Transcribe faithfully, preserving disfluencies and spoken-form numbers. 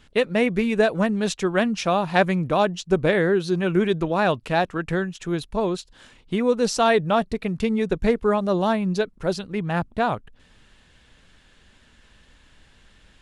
It may be that when Mister Renshaw, having dodged the bears and eluded the wildcat, returns to his post, he will decide not to continue the paper on the lines at presently mapped out.